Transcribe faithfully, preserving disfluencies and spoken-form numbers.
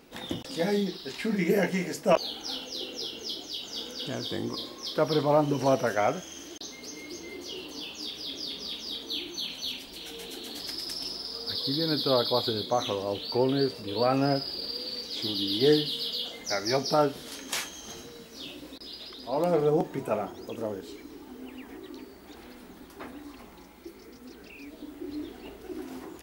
¿Qué hay? El churi que hay aquí que está. Ya lo tengo. Está preparando para atacar. Aquí viene toda clase de pájaros, halcones, milanas, churigués, gaviotas. Ahora el reloj pitará otra vez.